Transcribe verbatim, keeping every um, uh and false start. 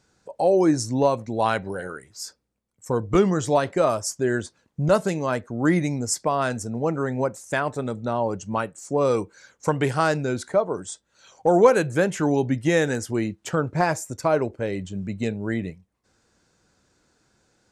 I've always loved libraries. For boomers like us, there's nothing like reading the spines and wondering what fountain of knowledge might flow from behind those covers, or what adventure will begin as we turn past the title page and begin reading.